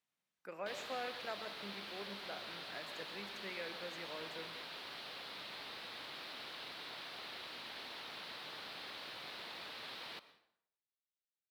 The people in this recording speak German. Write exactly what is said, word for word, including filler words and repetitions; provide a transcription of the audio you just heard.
Geräuschvoll klapperten die Bodenplatten, als der Briefträger über sie rollte.